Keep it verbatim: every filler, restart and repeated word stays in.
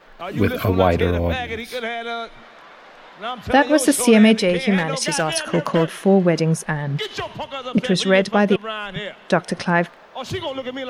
with a wider audience. That was the C M A J Humanities article called Four Weddings And. It was read by the Doctor Clive